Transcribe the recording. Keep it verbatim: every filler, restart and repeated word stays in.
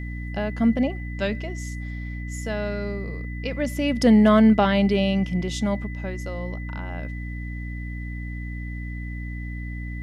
uh, company, Vocus. So it received a non-binding conditional proposal uh,